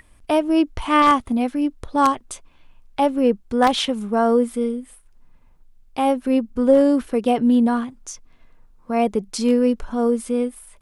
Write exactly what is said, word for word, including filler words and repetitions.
every path and every plot, every blush of roses, every blue forget-me-not, where the dew reposes,